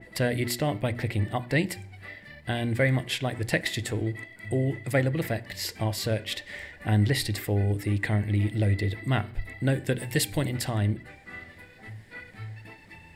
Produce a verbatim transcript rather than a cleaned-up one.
Uh, you'd start by clicking Update, and very much like the texture tool, all available effects are searched and listed for the currently loaded map. Note that at this point in time,